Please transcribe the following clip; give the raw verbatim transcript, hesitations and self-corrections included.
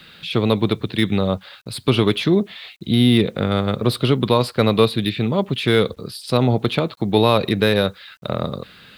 що вона буде потрібна споживачу. І е, розкажи, будь ласка, на досвіді Фінмапу, чи з самого початку була ідея е,